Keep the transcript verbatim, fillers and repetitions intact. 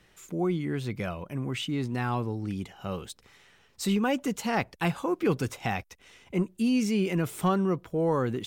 four years ago and where she is now the lead host. So you might detect, I hope you'll detect, an easy and a fun rapport that